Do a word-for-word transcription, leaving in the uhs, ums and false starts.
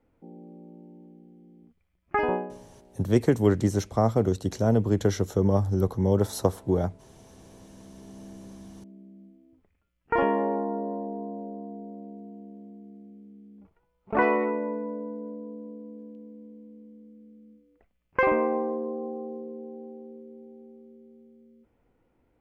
Entwickelt wurde diese Sprache durch die kleine britische Firma Locomotive Software.